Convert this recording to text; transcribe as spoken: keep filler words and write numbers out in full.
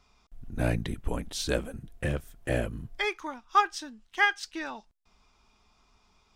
ninety point seven F M. Acra, Hudson, Catskill.